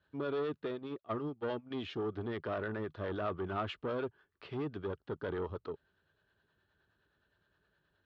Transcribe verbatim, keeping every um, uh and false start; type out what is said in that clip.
મરે તેની અણુબોમ્બની શોધને કારણે થયેલા વિનાશ પર ખેદ વ્યક્ત કર્યો હતો.